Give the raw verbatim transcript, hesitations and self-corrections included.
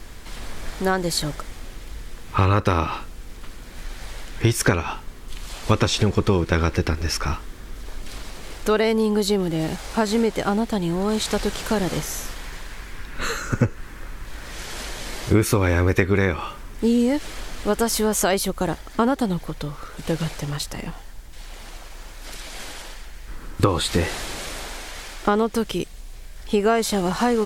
何でしょうか。あなたいつから私のことを疑ってたんですか。トレーニングジムで初めてあなたにお会いした時からです。嘘はやめてくれよ。いいえ、私は最初からあなたのことを疑ってましたよ。どうして？あの時被害者は背後